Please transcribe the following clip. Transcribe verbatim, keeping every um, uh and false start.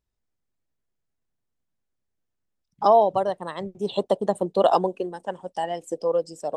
اه برضه كان عندي حته كده في الطرقه، ممكن مثلا احط عليها الستاره دي